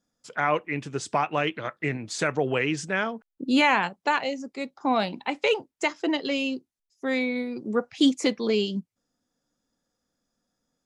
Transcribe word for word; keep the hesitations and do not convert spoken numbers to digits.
out into the spotlight in several ways now? Yeah, that is a good point. I think definitely through repeatedly